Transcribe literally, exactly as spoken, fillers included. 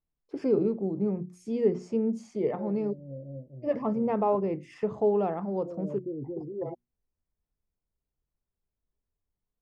就是有一股那种鸡的腥气，然后那个那个溏心蛋把我给吃齁了，然后我从此。哦，对对对，